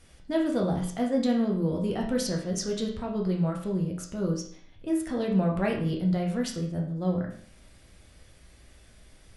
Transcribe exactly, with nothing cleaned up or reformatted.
Nevertheless, as a general rule, the upper surface, which is probably more fully exposed, is colored more brightly and diversely than the lower.